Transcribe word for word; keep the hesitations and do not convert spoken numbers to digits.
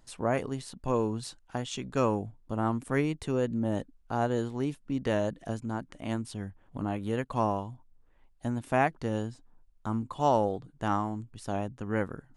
rightly suppose I should go, but I'm free to admit I'd as lief be dead as not to answer when I get a call, and the fact is, I'm called down beside the river.